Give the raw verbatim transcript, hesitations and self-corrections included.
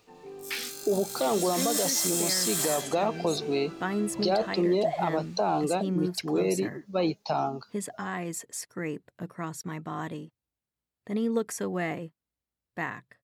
ubukangurambaga simusiga bwakozwe byatumye abatanga mitiweli bayitanga. His eyes scrape across my body. Then he looks away, back